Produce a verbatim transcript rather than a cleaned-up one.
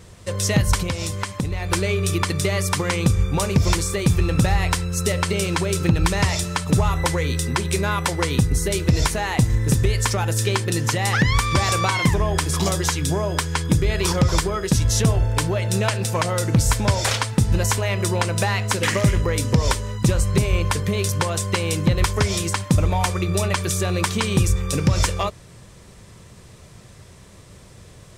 Chess king, and now the lady get the desk bring money from the safe in the back. Stepped in, waving the Mac. Cooperate, and we can operate and save an attack. This bitch try to escape in the jack. Right about her throat, this murder she wrote. You barely heard a word as she choked. It wasn't nothing for her to be smoked. Then I slammed her on the back till the vertebrae broke. Just then, the pigs bust in, yelling freeze. But I'm already wanted for selling keys and a bunch of other